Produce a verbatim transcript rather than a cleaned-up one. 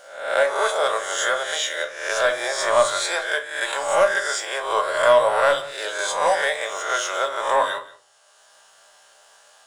La encuesta de la Universidad de Michigan es la evidencia más reciente de que un fuerte crecimiento del mercado laboral y el desplome en los precios del petróleo